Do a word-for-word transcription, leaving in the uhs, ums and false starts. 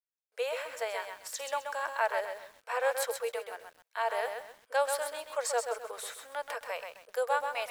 बे हानजाया श्रीलंका आरो भारत सफैदोंमोन आरो गावसोरनि खरसाफोरखौ सुफुंनो थाखाय गोबां मेच